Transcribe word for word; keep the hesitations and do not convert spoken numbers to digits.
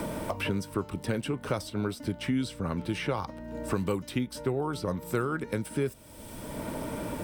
Options for potential customers to choose from to shop, from boutique stores on third and fifth